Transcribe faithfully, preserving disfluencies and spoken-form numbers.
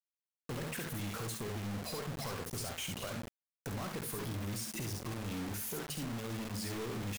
Electric vehicles will be an important part of this action plan. The market for E Vs is booming with thirteen million zero-emission